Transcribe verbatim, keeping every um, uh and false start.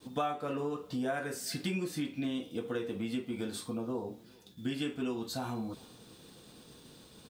దుబ్బాకలో TRS sitting సీట్ని ఎప్పుడైతే BJP గెలుచుకున్నదో బీజేపీలో ఉత్సాహం